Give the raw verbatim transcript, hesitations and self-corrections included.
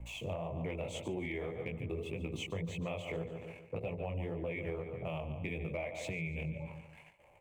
um, during that school year into the, into the spring semester, but then one year later, um, getting the vaccine. And